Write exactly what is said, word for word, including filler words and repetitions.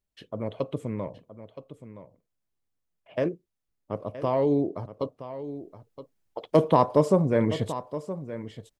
قبل ما تحطه في النار قبل ما تحطه في النار حلو. حلو. هتقطعه هتحط هتحطه على الطاسه زي مش هت... على الطاسه زي مش هت...